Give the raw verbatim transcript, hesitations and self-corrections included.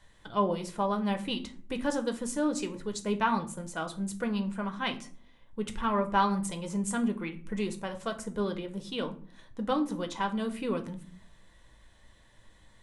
always fall on their feet because of the facility with which they balance themselves when springing from a height, which power of balancing is in some degree produced by the flexibility of the heel, the bones of which have no fewer than